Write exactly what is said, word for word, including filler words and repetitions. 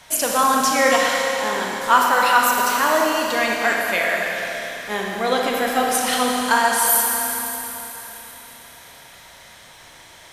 To volunteer to um, offer hospitality during art fair. Um, we're looking for folks to help us